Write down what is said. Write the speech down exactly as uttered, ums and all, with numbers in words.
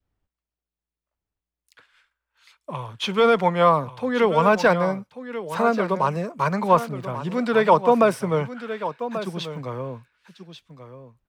어, 주변에 보면 어, 통일을 주변에 원하지 보면 않는 통일을 원하지 사람들도 않는 많이, 많은 것 같습니다. 많은, 이분들에게 많은 어떤 말씀을 이분들에게 어떤 해주고 말씀을 싶은가요? 해주고 싶은가요?